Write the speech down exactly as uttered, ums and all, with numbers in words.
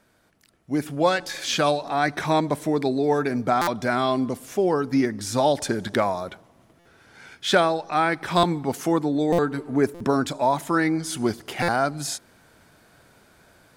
With what shall I come before the Lord and bow down before the exalted God? Shall I come before the Lord with burnt offerings, with calves?